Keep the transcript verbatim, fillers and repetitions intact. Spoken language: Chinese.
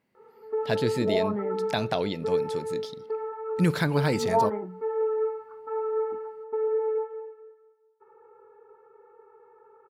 他就是连当导演都很做自己。你有看过他以前的照片？